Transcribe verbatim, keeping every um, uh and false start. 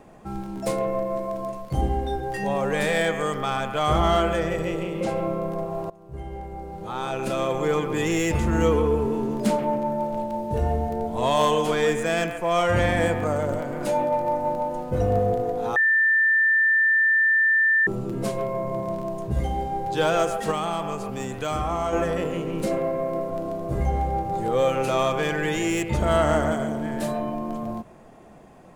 Forever, my darling, my love will be true. Always and forever. Just promise me, darling, your love in return.